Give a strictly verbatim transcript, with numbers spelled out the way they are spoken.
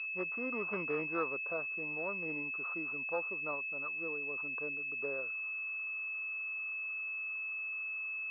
Yet Jude was in danger of attaching more meaning to Sue's impulsive note than it really was intended to bear.